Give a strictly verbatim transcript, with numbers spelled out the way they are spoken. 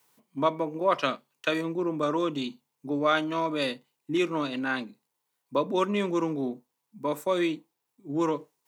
mbaba ngota tawi nguru mbarodi ngu wanyoɓe lirno e nange ba ɓorni nguru ngu ba fawi wuro